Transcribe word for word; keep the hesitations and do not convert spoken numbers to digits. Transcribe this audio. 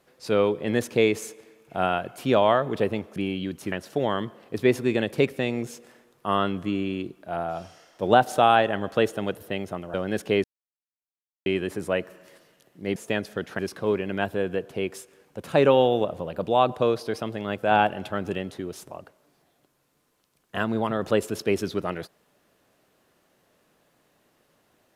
So in this case, uh, T R, which I think the, you would see transform, is basically going to take things on the, uh, the left side and replace them with the things on the right. So in this case, this is like, maybe stands for this code in a method that takes the title of like a blog post or something like that and turns it into a slug. And we want to replace the spaces with underscores.